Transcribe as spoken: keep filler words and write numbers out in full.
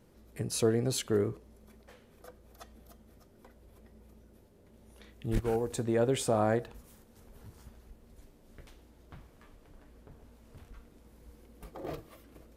inserting the screw. And you go over to the other side.